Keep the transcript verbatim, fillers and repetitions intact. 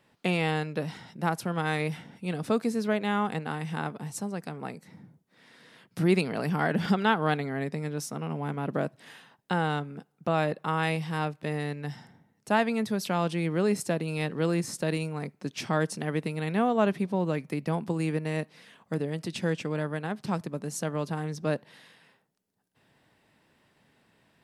And that's where my, you know, focus is right now. And I have, it sounds like I'm like breathing really hard. I'm not running or anything. I just, I don't know why I'm out of breath. Um, but I have been diving into astrology, really studying it, really studying like the charts and everything. And I know a lot of people, like, they don't believe in it or they're into church or whatever. And I've talked about this several times, but